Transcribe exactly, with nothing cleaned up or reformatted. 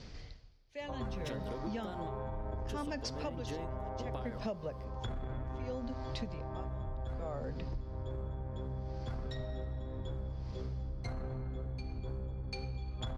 Fellinger, Young. Comics Publishing, Czech Republic. Field to the Avant-Garde.